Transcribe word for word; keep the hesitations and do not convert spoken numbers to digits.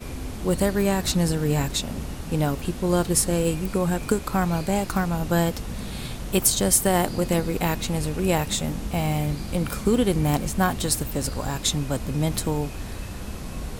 with every action is a reaction. You know, people love to say you go have good karma, bad karma, but it's just that with every action is a reaction, and included in that is not just the physical action, but the mental